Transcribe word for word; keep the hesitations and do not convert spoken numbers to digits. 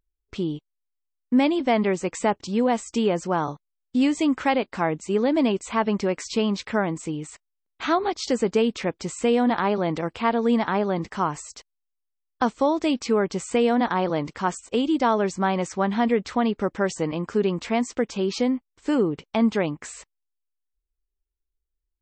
P. Many vendors accept U S D as well. Using credit cards eliminates having to exchange currencies. How much does a day trip to Sayona Island or Catalina Island cost? A full day tour to Sayona Island costs eighty dollars minus one hundred twenty dollars per person including transportation, food, and drinks.